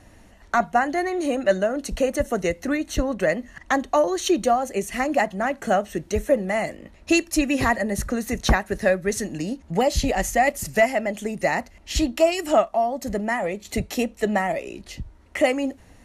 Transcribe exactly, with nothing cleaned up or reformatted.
abandoning him alone to cater for their three children, and all she does is hang at nightclubs with different men. Heap T V had an exclusive chat with her recently where she asserts vehemently that she gave her all to the marriage to keep the marriage, claiming